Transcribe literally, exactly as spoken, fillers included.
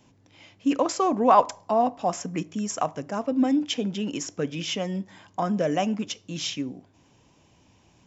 He also ruled out all possibilities of the government changing its position on the language issue